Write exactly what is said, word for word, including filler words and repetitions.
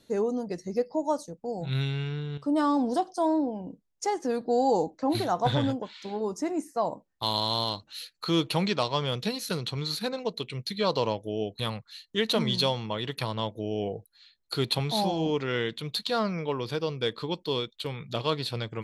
배우는 게 되게 커가지고 음, 그냥 무작정 채 들고 경기 나가보는 것도 재밌어. 아, 그 경기 나가면 테니스는 점수 세는 것도 좀 특이하더라고. 그냥 일 점, 음, 이 점 막 이렇게 안 하고 그 어, 점수를 좀 특이한 걸로 세던데 그것도 좀 나가기 전에 그럼